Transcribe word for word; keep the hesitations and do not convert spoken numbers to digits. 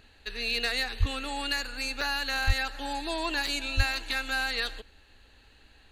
الذين يأكلون الربا لا يقومون إلا كما يقوم